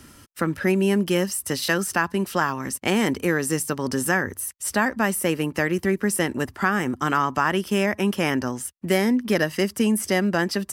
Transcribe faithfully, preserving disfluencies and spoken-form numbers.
From premium gifts to show-stopping flowers and irresistible desserts, start by saving thirty-three percent with Prime on all body care and candles. Then get a fifteen-stem bunch of